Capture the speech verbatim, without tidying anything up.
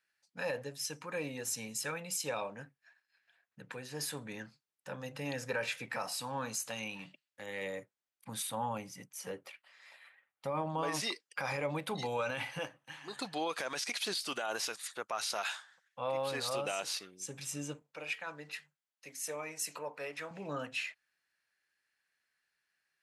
É, deve ser por aí, assim, esse é o inicial, né? Depois vai subindo. Também tem as gratificações, tem é, funções, etcétera. Então é Mas uma e, carreira muito e- boa, né? muito boa, cara. Mas o que que precisa estudar nessa pra passar? O que que Oh, precisa estudar, nossa, assim? você precisa praticamente, tem que ser uma enciclopédia ambulante.